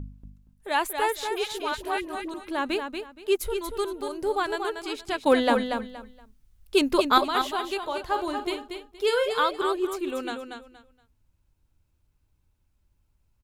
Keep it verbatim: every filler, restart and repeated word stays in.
রাস্তার শেষ মাথার নতুন ক্লাবে কিছু নতুন বন্ধু বানানোর চেষ্টা করলাম, কিন্তু আমার সঙ্গে কথা বলতে কেউই আগ্রহী ছিল না।